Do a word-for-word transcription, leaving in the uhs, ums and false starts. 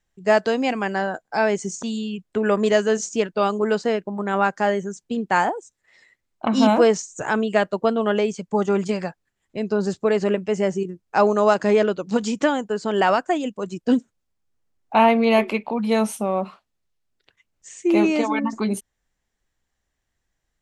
El gato de mi hermana, a veces si tú lo miras desde cierto ángulo, se ve como una vaca de esas pintadas. Y Ajá. pues a mi gato cuando uno le dice pollo, él llega. Entonces por eso le empecé a decir a uno vaca y al otro pollito. Entonces son la vaca y el pollito. Ay, mira, qué curioso. Qué, Sí, qué eso buena es. coincidencia.